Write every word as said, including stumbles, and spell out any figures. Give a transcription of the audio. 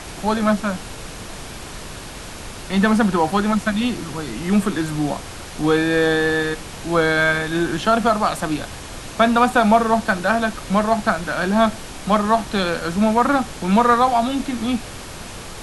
فاضي مثلا، انت مثلا بتبقى فاضي مثلا ايه يوم في الاسبوع، و والشهر فيه اربع اسابيع، فانت مثلا مره رحت عند اهلك، مره رحت عند اهلها، مره رحت عزومه بره، والمره الرابعه ممكن ايه